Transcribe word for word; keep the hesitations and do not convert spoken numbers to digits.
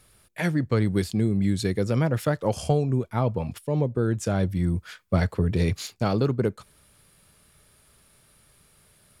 everybody with new music. As a matter of fact, a whole new album, From a Bird's Eye View by Cordae. Now, a little bit of